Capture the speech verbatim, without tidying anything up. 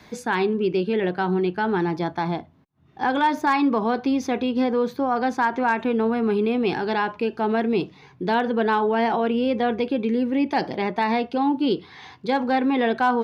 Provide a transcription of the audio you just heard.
Sign भी देखिए लड़का होने का माना जाता है। अगला साइन बहुत ही सटीक है दोस्तों। अगर सातवें आठवें नौवें महीने में अगर आपके कमर में दर्द बना हुआ है और ये दर्द देखिए डिलीवरी तक रहता है, क्योंकि जब घर में लड़का हो